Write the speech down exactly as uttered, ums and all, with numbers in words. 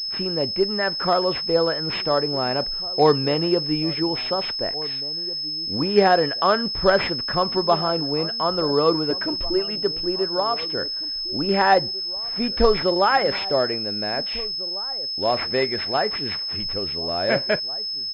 team that didn't have Carlos Vela in the starting lineup or many of the usual suspects. We had an unprecedented come-from-behind win on the road with a completely depleted roster. We had Vito Zelaya starting the match. Las Vegas Lights is Vito Zelaya.